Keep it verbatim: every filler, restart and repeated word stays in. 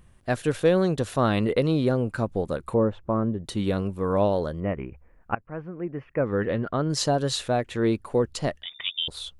After failing to find any young couple that corresponded to young Virol and Nettie, I presently discovered an unsatisfactory quartet.